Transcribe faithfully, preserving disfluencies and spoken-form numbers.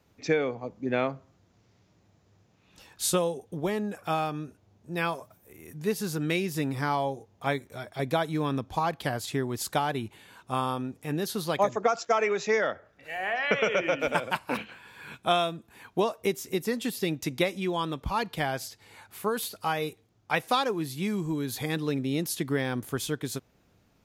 too, you know. So when um, now this is amazing how I, I got you on the podcast here with Scotty, um, and this was like oh, a, I forgot Scotty was here. Hey. um, well, it's it's interesting to get you on the podcast. First, I I thought it was you who was handling the Instagram for Circus of